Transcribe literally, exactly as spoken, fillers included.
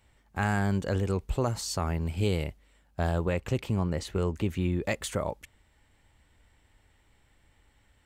and a little plus sign here, uh, where clicking on this will give you extra options.